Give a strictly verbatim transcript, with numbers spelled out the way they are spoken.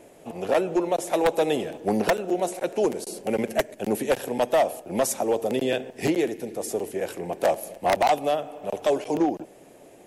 نغلبوا المصلحة الوطنية ونغلبوا مصلحة تونس. أنا متأكد أنه في آخر المطاف المصلحة الوطنية هي اللي تنتصر في آخر المطاف. مع بعضنا نلقاو الحلول.